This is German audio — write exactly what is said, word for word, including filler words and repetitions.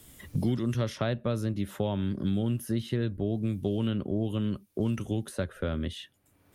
Gut unterscheidbar sind die Formen Mondsichel, Bogen, Bohnen, Ohren und rucksackförmig.